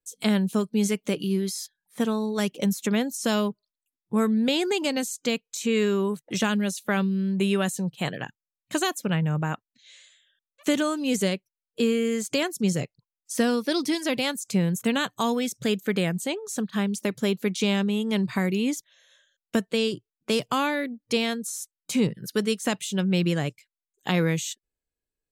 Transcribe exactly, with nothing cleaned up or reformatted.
and folk music that use fiddle-like instruments. So we're mainly going to stick to genres from the U S and Canada, because that's what I know about. Fiddle music is dance music. So fiddle tunes are dance tunes. They're not always played for dancing. Sometimes they're played for jamming and parties, but they they are dance tunes, with the exception of maybe like Irish